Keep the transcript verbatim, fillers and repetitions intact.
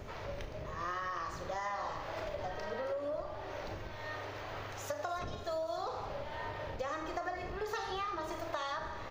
Nah, sudah. Kita tunggu dulu. Setelah itu, jangan kita balik dulu sayang ya, masih tetap.